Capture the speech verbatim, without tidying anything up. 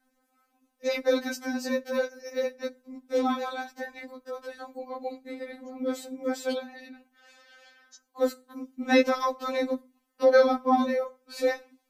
Ei pelkästään se, että, että pelaaja lähtee niin kuin tuota jonkun vapun piiriin, vaan myös, myös sellainen, koska meitä auttoi niin kuin todella paljon se,